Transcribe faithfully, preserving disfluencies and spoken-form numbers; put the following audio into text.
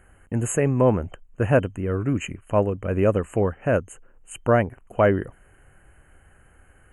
In the same moment, the head of the Aruji, followed by the other four heads, sprang at Kwairyō.